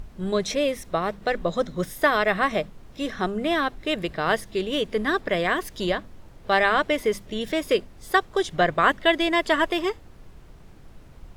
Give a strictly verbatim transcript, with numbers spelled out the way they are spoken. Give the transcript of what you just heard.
मुझे इस बात पर बहुत गुस्सा आ रहा है कि हमने आपके विकास के लिए इतना प्रयास किया, पर आप इस इस्तीफे से सब कुछ बर्बाद कर देना चाहते हैं।